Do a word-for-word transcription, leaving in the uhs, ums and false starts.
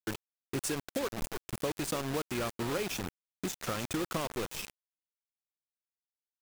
it's important to focus on what the operation is trying to accomplish.